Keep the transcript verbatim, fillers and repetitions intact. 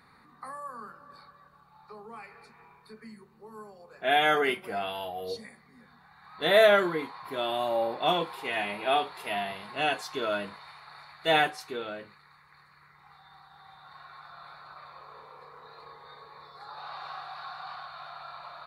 earned the right to be world. There we go. Champion. There we go. Okay, okay. That's good. That's good.